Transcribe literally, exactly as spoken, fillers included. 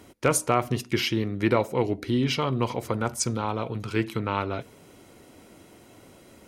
Das darf nicht geschehen, weder auf europäischer noch auf nationaler und regionaler